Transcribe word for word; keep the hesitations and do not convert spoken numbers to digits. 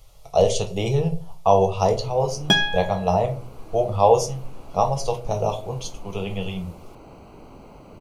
Altstadt-Lehel, Au-Haidhausen, Berg am Laim, Bogenhausen, Ramersdorf-Perlach und Trudering-Riem.